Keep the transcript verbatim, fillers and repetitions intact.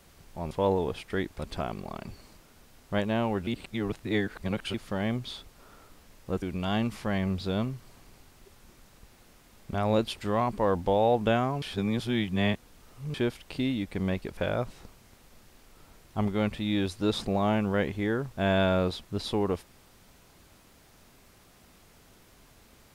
on follow a straight timeline. Right now we're here with the initial frames. Let's do nine frames in. Now let's drop our ball down. And using shift key you can make it path. I'm going to use this line right here as the sort of